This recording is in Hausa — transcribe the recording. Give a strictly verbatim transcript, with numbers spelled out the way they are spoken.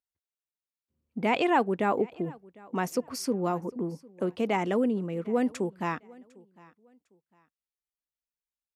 Da'ira guda uku masu kusurwa huɗu ɗauke da launi mai ruwan toka.